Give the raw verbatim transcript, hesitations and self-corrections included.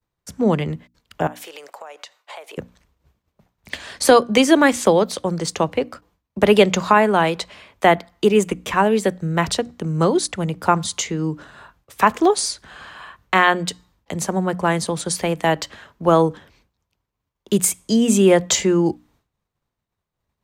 this morning, uh, feeling quite heavy. So these are my thoughts on this topic. But again, to highlight that it is the calories that matter the most when it comes to fat loss. And and some of my clients also say that, well, it's easier to